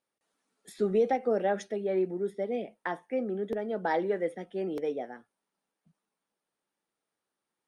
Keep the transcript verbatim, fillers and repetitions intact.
Zubietako erraustegiari buruz ere azken minuturaino balio dezakeen ideia da.